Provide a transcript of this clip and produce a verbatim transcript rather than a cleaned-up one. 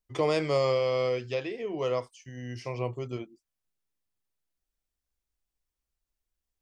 Quand même euh, y aller ou alors tu changes un peu de...